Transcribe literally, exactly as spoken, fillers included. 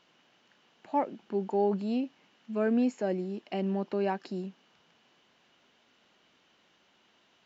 Pork Bulgogi Vermicelli and Motoyaki